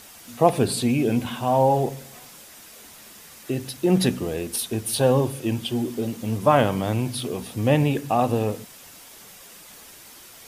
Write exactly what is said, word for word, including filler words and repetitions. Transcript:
prophecy and how it integrates itself into an environment of many other